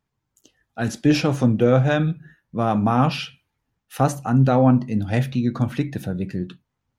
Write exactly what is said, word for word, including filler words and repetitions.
Als Bischof von Durham war Marsh fast andauernd in heftige Konflikte verwickelt.